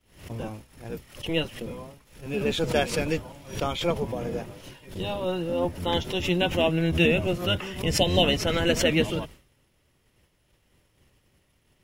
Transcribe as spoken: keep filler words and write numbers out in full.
Yəni kim yazıb ki? İndi Rəşad dərslərində danışıraq bu barədə. Ya, o danışdığı şeylər problemi deyil. Prosta insanlar var, insanlar hələ səviyyəsi